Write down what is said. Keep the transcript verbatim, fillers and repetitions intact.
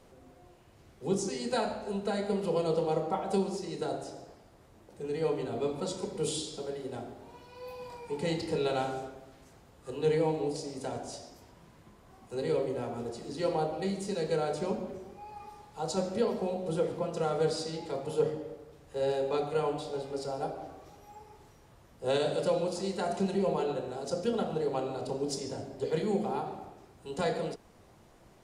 ውጽኢታት እንታይ ከም ዝኾነ ቶም ኣርባዕተ ውጽኢታት ክንሪኦም ኢና መንፈስ ቅዱስ ተመሊእና እንከይድ ከለና እንሪኦም ውጽኢታት እንሪኦም ኢና ማለት እዩ እዚኦም ኣድለይቲ ነገራት እዮም ኣጸቢቕኩም ብዙሕ ኮንትራቨርሲ ካብ ብዙሕ ባክግራውንድ ስለዝመጻና እቶም ውጽኢታት ክንሪኦም ኣለና ኣጸቢቕና ክንሪኦም ኣለና እቶም ውጽኢታት ድሕሪኡ ከዓ እንታይ ከም